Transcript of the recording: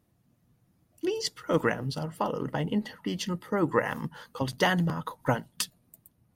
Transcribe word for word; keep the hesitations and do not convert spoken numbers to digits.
These programs are followed by an inter-regional program called Danmark Rundt.